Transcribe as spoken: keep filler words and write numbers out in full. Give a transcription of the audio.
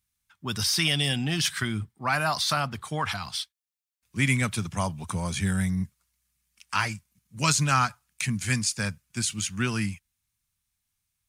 with a C N N news crew right outside the courthouse. Leading up to the probable cause hearing, I was not convinced that this was really